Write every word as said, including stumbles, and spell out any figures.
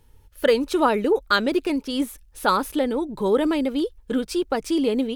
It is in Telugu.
ఫ్రెంచ్ వాళ్ళు అమెరికన్ చీజ్, సాస్లను ఘోరమైనవి, రుచీపచీ లేనివి.